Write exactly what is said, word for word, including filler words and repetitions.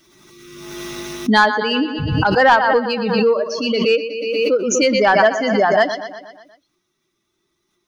नाज़रीन, अगर आपको ये वीडियो अच्छी लगे तो इसे ज़्यादा से ज़्यादा